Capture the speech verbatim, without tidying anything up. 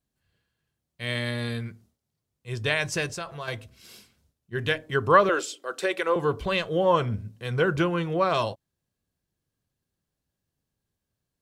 And his dad said something like, your, da- your brothers are taking over plant one and they're doing well.